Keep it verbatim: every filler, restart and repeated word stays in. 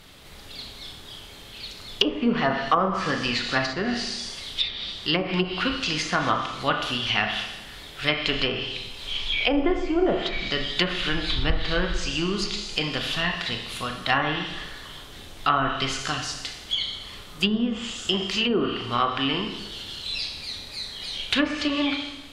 If you have answered these questions, let me quickly sum up what we have read today. In this unit, the different methods used in the fabric for dyeing are discussed. These include marbling, twisting and